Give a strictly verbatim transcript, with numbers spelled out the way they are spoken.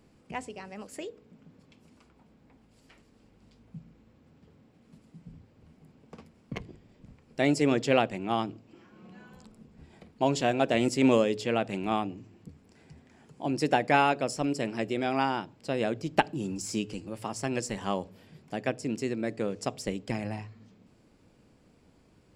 交時間俾牧師。弟兄姊妹，主內平安。網上嘅弟兄姊妹，主內平安。我唔知大家個心情係點樣啦，即係有啲突然事情會發生嘅時候，大家知唔知道咩叫執死雞呢？